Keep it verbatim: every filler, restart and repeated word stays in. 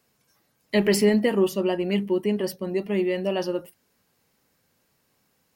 El presidente ruso Vladimir Putin respondió prohibiendo las adopciones.